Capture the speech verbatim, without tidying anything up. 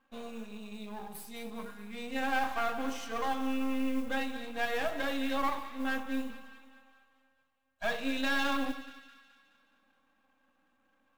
يرسل الرياح بشرا بين يدي رحمته أإله